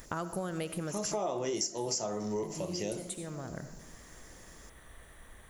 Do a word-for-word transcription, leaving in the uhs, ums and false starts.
I'll go and make him a... How far away is Old Sarum Road from here? To your mother.